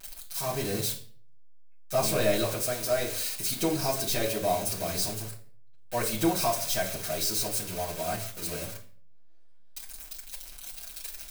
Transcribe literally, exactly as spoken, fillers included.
Happy days. That's why I look at things. I, if you don't have to check your balance to buy something, or if you don't have to check the price of something you want to buy as well.